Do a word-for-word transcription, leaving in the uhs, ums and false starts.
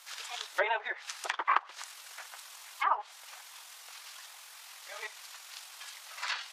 Bring it over here. Ow.